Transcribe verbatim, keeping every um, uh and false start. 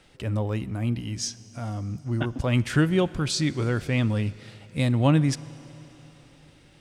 in the late nineties. Um, we were playing Trivial Pursuit with our family, and one of these